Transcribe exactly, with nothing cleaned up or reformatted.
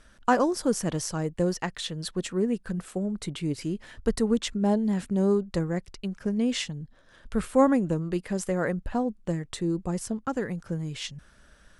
I also set aside those actions which really conform to duty, but to which men have no direct inclination, performing them because they are impelled thereto by some other inclination.